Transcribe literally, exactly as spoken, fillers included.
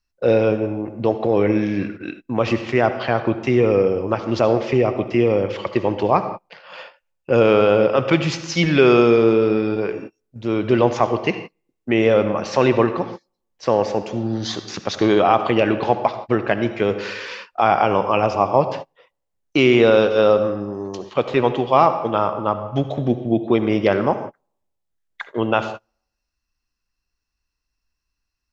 Euh, donc, euh, l- moi, j'ai fait après à côté, euh, on a, nous avons fait à côté euh, Fuerteventura, euh, un peu du style euh, de, de Lanzarote, mais euh, sans les volcans, sans, sans tout. C'est parce que après, il y a le grand parc volcanique euh, à, à, Lan- à Lanzarote. Et euh, Fuerteventura, on a, on a beaucoup, beaucoup, beaucoup aimé également. On a